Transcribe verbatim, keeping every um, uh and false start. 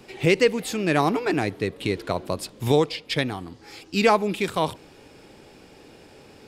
Հետևությունները անում են այդ դեպքի հետ կապված, ոչ չեն անում։ Իրավունքի խախտում